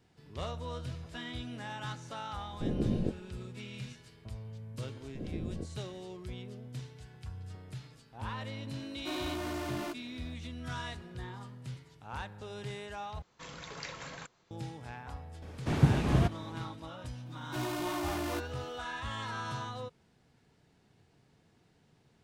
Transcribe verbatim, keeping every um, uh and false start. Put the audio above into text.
Love was a thing that I saw in the movies, but with you it's so real. I didn't need confusion right now, I'd put it off. Oh how, I don't know how much my heart will allow.